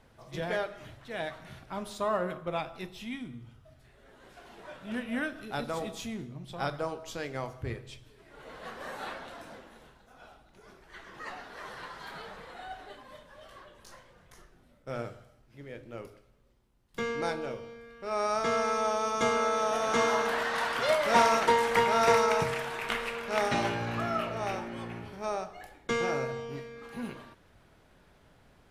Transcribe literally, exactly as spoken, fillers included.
Jack, got, Jack, I'm sorry, but I, it's you. You're, you're, it's, I don't, it's you. I'm sorry. I don't sing off pitch. Uh, give me that note. My note. Uh, uh, uh, uh, uh, uh, uh.